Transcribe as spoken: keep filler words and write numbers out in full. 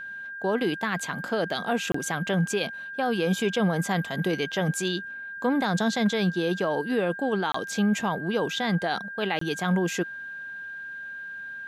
国旅大抢客等二十五项政见，要延续郑文灿团队的政绩。国民党张善政也有育儿顾老、清创无友善等，未来也将陆续